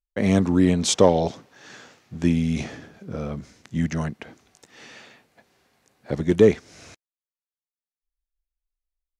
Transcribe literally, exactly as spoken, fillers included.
and reinstall the uh, U-joint. Have a good day.